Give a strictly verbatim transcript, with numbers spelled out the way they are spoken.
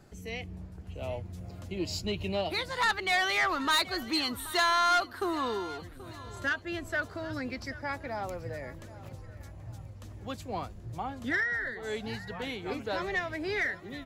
Sit. So he was sneaking up. Here's what happened earlier when Mike was being so cool. Stop being so cool and get your crocodile over there. Which one? Mine? Yours. Where he needs to be. He's coming over here.